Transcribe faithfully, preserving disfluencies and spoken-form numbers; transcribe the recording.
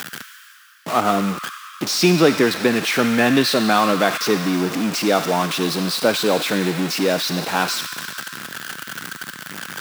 Um, it seems like there's been a tremendous amount of activity with E T F launches and especially alternative E T Fs in the past